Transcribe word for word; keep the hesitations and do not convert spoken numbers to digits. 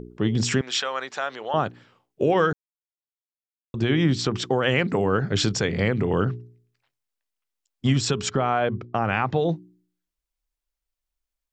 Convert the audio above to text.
where you can stream the show anytime you want. Or do you subs or and or I should say and or you subscribe on Apple